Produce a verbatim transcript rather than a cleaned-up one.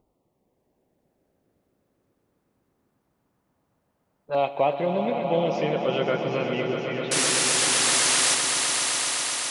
Ah, quatro é um número bom, assim, né? Pra jogar com os amigos, assim, acho que